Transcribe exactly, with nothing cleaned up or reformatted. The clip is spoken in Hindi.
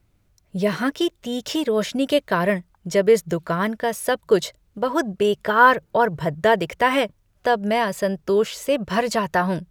यहाँ की तीखी रोशनी के कारण जब इस दुकान का सब कुछ बहुत बेकार और भद्दा दिखता है तब मैं असंतोष से भर जाता हूँ।